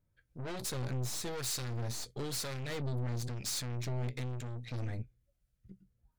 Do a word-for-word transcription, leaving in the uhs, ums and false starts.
Water and sewer service also enabled residents to enjoy indoor plumbing.